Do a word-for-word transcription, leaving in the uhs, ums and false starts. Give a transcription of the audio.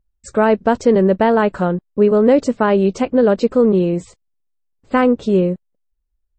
subscribe button and the bell icon. We will notify you technological news. Thank you.